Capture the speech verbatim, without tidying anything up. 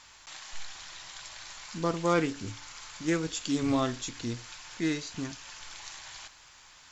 Барбарики, девочки и мальчики, песня.